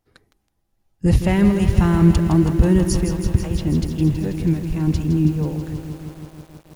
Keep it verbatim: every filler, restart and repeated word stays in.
The family farmed on the Bernardsville patent in Herkimer County, New York.